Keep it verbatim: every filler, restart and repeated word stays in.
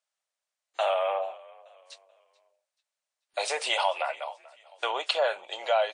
呃，哎，这题好难哦。The Weeknd 应该